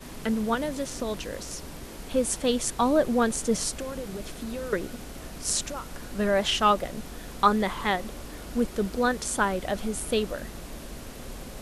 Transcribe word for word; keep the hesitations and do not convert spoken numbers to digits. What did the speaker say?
and one of the soldiers, his face all at once distorted with fury, struck Vereshchagin on the head with the blunt side of his saber.